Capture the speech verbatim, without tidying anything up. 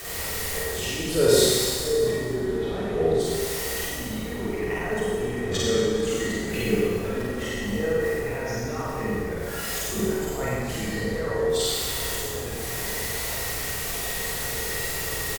Jesus said to the disciples, you, it has what you can go to the streets of the kingdom, but you know it has nothing like the streets and arrows.